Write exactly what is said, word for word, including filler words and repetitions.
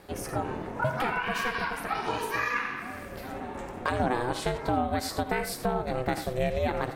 Perché ho scelto questa proposta? Allora, ho scelto questo testo, che è un testo di Elia Martini.